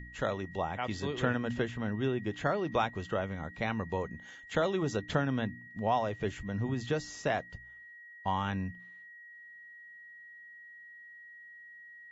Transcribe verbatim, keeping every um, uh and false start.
Charlie Black. Absolutely. He's a tournament fisherman, really good. Charlie Black was driving our camera boat, and Charlie was a tournament walleye fisherman who was just set on